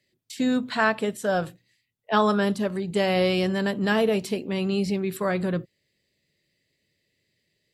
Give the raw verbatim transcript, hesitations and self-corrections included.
two packets of Element every day. And then at night I take magnesium before I go to bed.